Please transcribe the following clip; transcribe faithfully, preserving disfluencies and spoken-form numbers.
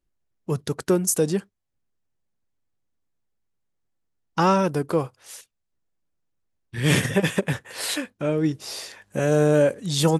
Autochtone, c'est-à-dire? Ah, d'accord. Ah oui. Euh, j'ai en